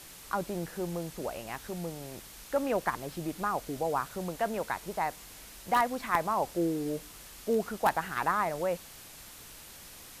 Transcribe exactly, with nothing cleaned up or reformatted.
เอาจริงคือมึงสวยอย่างเงี้ยคือมึงก็มีโอกาสในชีวิตมากกว่ากูป่าววะคือมึงก็มีโอกาสที่จะได้ผู้ชายมากกว่ากูกูคือกว่าจะหาได้นะเว้ย